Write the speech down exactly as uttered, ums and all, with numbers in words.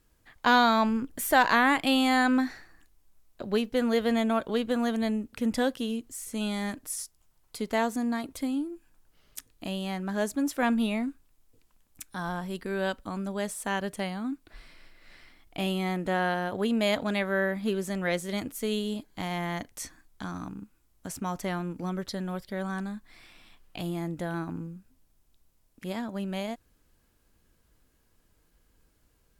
Um, so I am, we've been living in, North, we've been living in Kentucky since two thousand nineteen, and my husband's from here. Uh, he grew up on the west side of town, and, uh, we met whenever he was in residency at, um, a small town, Lumberton, North Carolina, and, um, yeah, we met.